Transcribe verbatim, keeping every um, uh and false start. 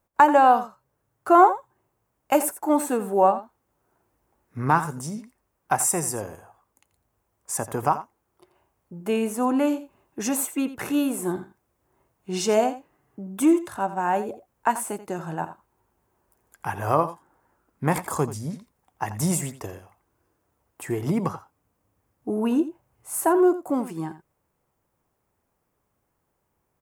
Alors, quand est-ce qu'on se voit ? Mardi à seize heures. Ça te va ? Désolée, je suis prise. J'ai du travail à cette heure-là. Alors, mercredi à dix-huit heures. Tu es libre ? Oui, ça me convient.